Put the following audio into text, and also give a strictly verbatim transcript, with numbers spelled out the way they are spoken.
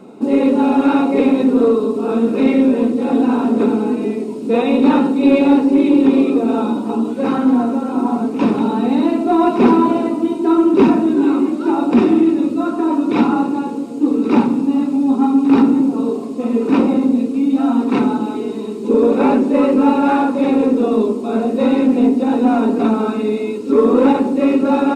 सूरत से जरा